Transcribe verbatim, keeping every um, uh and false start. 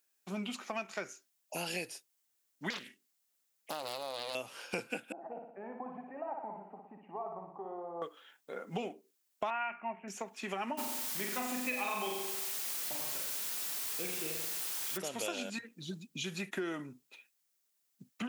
quatre-vingt-douze quatre-vingt-treize. Arrête. Oui. Ah là là là là. Et moi j'étais là quand j'ai sorti, tu vois, donc euh, euh, bon, pas quand c'est sorti vraiment, mais quand c'était à la mode. Ok. Donc c'est pour bah... ça que je dis, je dis, je dis que plus